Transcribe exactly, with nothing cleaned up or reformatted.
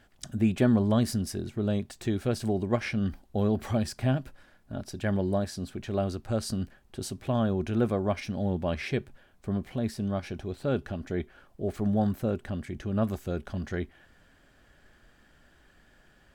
The general licenses relate to, first of all, the Russian oil price cap. That's a general license which allows a person to supply or deliver Russian oil by ship from a place in Russia to a third country, or from one third country to another third country,